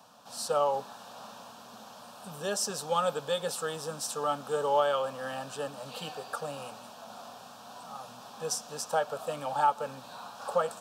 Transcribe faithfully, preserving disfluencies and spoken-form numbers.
So this is one of the biggest reasons to run good oil in your engine and keep it clean. Um, this, this type of thing will happen quite